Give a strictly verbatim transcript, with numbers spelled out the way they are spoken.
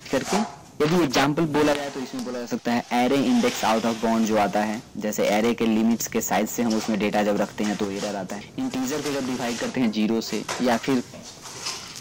करके। यदि एग्जाम्पल बोला जाए तो इसमें बोला जा सकता है array index out of bound जो आता है, जैसे एरे के लिमिट्स के साइज से हम उसमें डेटा जब रखते हैं तो एरर आता है। इंटीजर को जब डिवाइड करते हैं जीरो से, या फिर